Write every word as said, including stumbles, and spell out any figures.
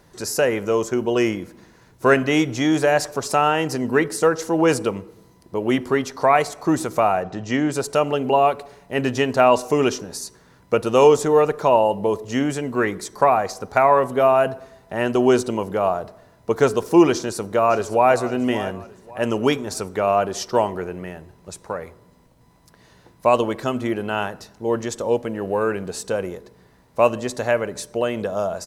to save those who believe. For indeed Jews ask for signs and Greeks search for wisdom, but we preach Christ crucified, to Jews a stumbling block and to Gentiles foolishness. But to those who are the called, both Jews and Greeks, Christ, the power of God and the wisdom of God. Because the foolishness of God is wiser than men, and the weakness of God is stronger than men. Let's pray. Father, we come to you tonight, Lord, just to open your word and to study it. Father, just to have it explained to us.